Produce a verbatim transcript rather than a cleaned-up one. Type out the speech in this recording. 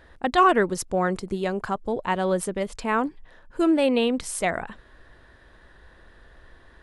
A daughter was born to the young couple at Elizabethtown, whom they named Sarah.